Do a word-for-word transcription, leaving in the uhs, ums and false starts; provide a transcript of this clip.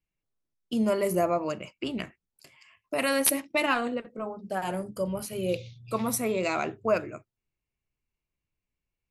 y no les daba buena espina. Pero desesperados le preguntaron cómo se, lle- cómo se llegaba al pueblo.